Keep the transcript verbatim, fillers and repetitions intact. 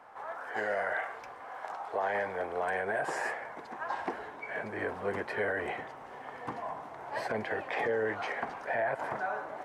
Here are lion and lioness, and the obligatory center carriage path.